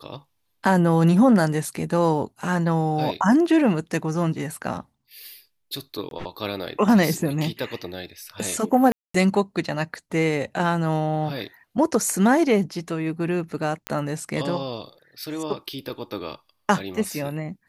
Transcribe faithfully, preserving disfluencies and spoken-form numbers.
か？あの、日本なんですけど、あの、はい。アンジュルムってご存知ですか？ちょっとわからないわかんないでですね。聞すよね。いたことないです。はい。そこまで全国区じゃなくて、あの、はい。元スマイレージというグループがあったんですけど、ああ、それはそ聞いたことがああ、でります。すよね。